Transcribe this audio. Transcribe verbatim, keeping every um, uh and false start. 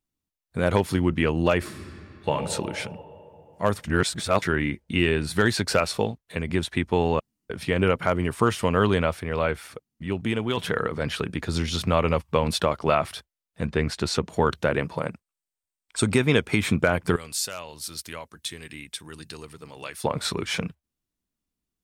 And that hopefully would be a lifelong solution. Arthroscopic surgery is very successful, and it gives people, if you ended up having your first one early enough in your life, you'll be in a wheelchair eventually because there's just not enough bone stock left and things to support that implant. So giving a patient back their own cells is the opportunity to really deliver them a lifelong solution.